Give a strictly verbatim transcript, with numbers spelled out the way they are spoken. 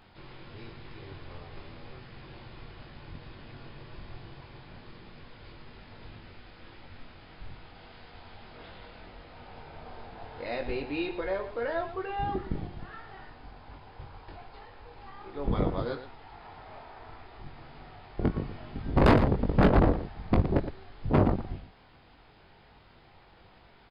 Yeah, baby, put out, put out, put out. You go, motherfuckers.